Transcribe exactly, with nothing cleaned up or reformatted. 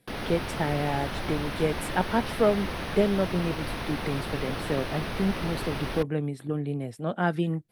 get tired, then get apart from them not being able to do things for themselves, I think most of the problem is loneliness, not having